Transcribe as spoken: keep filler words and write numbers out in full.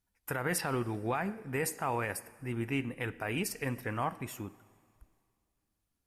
Travessa l'Uruguai d'est a oest, dividint el país entre nord i sud.